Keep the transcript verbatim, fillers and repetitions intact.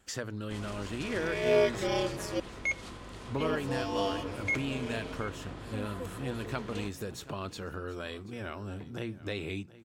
seven million dollars a year is blurring that line of being that person. You know, in the companies that sponsor her, they, you know, they, they hate